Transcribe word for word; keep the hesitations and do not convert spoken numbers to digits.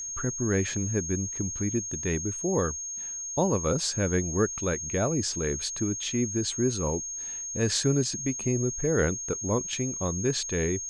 Preparation had been completed the day before, all of us having worked like galley slaves to achieve this result as soon as it became apparent that launching on this day